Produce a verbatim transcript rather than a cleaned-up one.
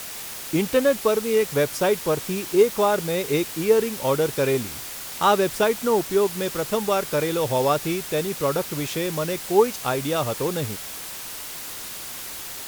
Internet પરની એક website પરથી એકવાર મેં એક ઇયરિંગ ઓર્ડર કરેલી. આ વેબસાઇટનો ઉપયોગ મેં પ્રથમવાર કરેલો હોવાથી તેની પ્રોડક્ટ વિશે મને કોઈ જ આઇડિયા હતો નહીં.